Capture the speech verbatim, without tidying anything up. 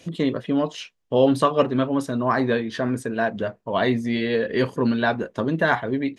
ممكن يبقى في ماتش هو مصغر دماغه مثلا ان هو عايز يشمس اللاعب ده، هو عايز ي- يخرم اللاعب ده. طب انت يا حبيبي